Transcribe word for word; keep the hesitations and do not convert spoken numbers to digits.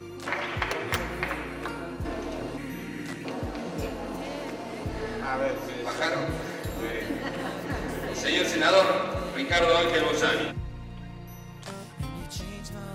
A ver, ¿se bajaron? Sí. Señor senador Ricardo Ángel Bossani.